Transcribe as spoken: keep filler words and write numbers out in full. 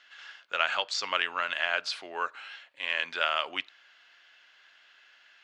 that I helped somebody run ads for, and uh, we